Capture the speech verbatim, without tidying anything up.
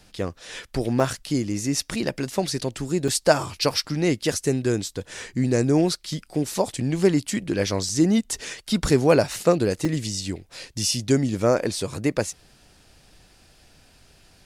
Pour marquer les esprits, la plateforme s'est entourée de stars, George Clooney et Kirsten Dunst. Une annonce qui conforte une nouvelle étude de l'agence Zenith qui prévoit la fin de la télévision. D'ici deux mille vingt, elle sera dépassée.